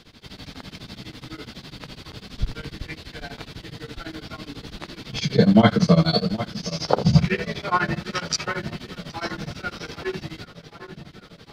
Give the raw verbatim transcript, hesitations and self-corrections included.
You should get a microphone out of the microphone.